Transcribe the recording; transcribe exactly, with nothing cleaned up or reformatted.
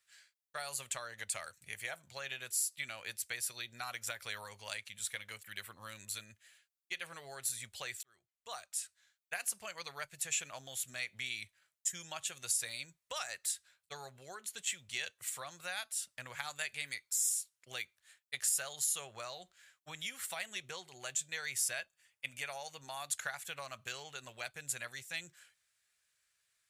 Trials of Tara-Gatar. If you haven't played it, it's, you know, it's basically not exactly a roguelike. You just kind of go through different rooms and get different awards as you play through. But that's the point where the repetition almost might be too much of the same, but the rewards that you get from that and how that game ex like excels so well, when you finally build a legendary set and get all the mods crafted on a build and the weapons and everything,